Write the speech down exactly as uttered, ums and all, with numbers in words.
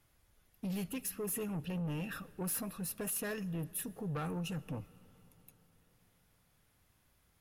Il est exposé en plein air au Centre spatial de Tsukuba au Japon.